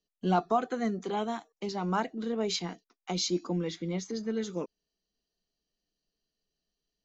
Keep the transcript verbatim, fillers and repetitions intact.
La porta d'entrada és amb arc rebaixat, així com les finestres de les golfes.